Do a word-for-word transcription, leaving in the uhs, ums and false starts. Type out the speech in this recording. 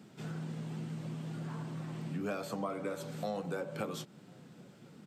You have somebody that's on that pedestal.